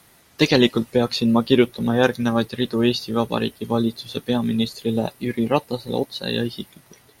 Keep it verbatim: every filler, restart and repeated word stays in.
Tegelikult peaksin ma kirjutama järgnevaid ridu Eesti Vabariigi valitsuse peaministrile Jüri Ratasele otse ja isiklikult.